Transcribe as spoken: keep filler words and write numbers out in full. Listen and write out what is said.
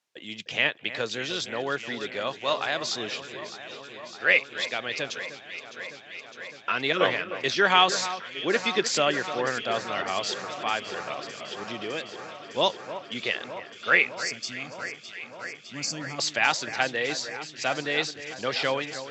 You can't because there's just nowhere for you to go. Well, I have a solution for you. Great, you just got my attention. On the other hand, is your house, what if you could sell your four hundred thousand dollar house for five hundred thousand dollars? Would you do it? Well, you can. Great. You want to sell your house fast in ten days, seven days, no showings?